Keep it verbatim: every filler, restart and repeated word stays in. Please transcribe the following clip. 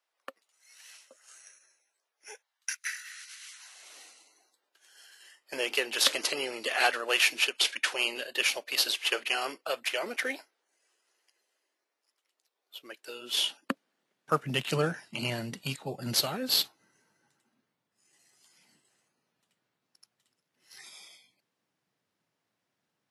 And then again, just continuing to add relationships between additional pieces of, geom of geometry. So make those perpendicular and equal in size.